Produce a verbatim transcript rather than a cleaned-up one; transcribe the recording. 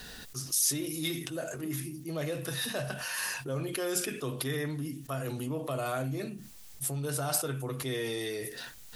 Sí, y la- y- imagínate, la única vez que toqué en, vi- pa- en vivo para alguien fue un desastre porque